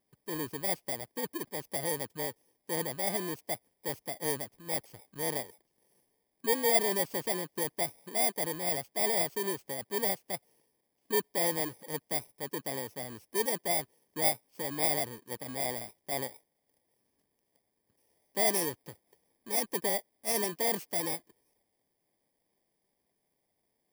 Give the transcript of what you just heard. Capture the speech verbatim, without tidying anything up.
tulisi vastaavat tutut, jotka he eivät voi tehdä vähennystä, koska eivät maksa veroja. Mun nuoruudessa sanottu, että lääkäri määräsi taloa sinusta ja punaista. Nyt toivon, että kotitalousvähennys pidetään ja se on maalari, joka maalaa taloa. Toinen juttu. Näyttekö eilen torstaina